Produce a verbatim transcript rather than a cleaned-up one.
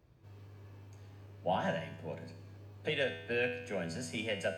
Why are they important? Peter Burke joins us. He heads up